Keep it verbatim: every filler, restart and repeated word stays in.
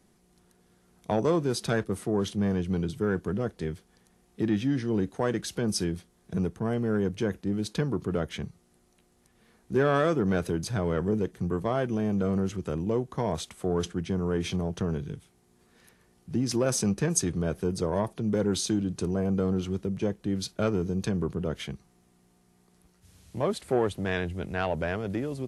Although this type of forest management is very productive, it is usually quite expensive, and the primary objective is timber production. There are other methods, however, that can provide landowners with a low-cost forest regeneration alternative. These less intensive methods are often better suited to landowners with objectives other than timber production. Most forest management in Alabama deals with